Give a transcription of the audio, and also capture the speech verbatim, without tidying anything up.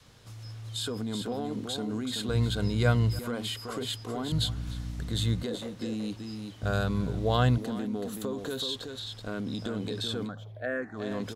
Sauvignon Blancs and Rieslings and young, fresh, crisp wines, because you get the um, wine can be more focused, um, you don't get so much air going on.